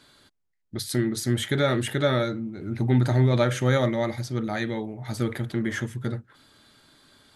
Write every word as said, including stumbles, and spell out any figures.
بس بس مش كده مش كده الهجوم بتاعهم بيبقى ضعيف شويه، ولا هو على حسب اللعيبه وحسب الكابتن بيشوفه كده؟